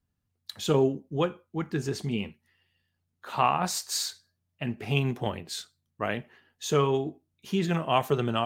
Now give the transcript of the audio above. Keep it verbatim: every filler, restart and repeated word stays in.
So what what does this mean? Costs and pain points, right? So he's going to offer them an